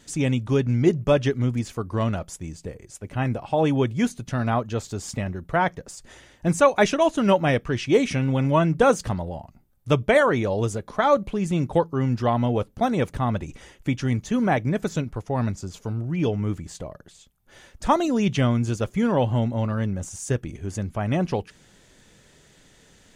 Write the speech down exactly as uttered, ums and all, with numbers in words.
see any good mid-budget movies for grown-ups these days, the kind that Hollywood used to turn out just as standard practice. And so I should also note my appreciation when one does come along. The Burial is a crowd-pleasing courtroom drama with plenty of comedy, featuring two magnificent performances from real movie stars. Tommy Lee Jones is a funeral home owner in Mississippi who's in financial trouble.